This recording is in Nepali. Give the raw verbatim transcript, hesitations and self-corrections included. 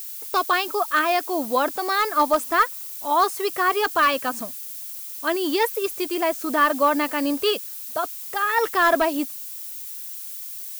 तपाईँको आयको वर्तमान अवस्था अस्वीकार्य पाएका छौँ अनि यस स्थितिलाई सुधार गर्नका निम्ति तत्काल कारबाही